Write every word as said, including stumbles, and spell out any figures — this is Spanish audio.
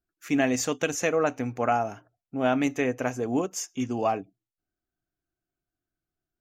Finalizó tercero la temporada, nuevamente detrás de Woods y Duval.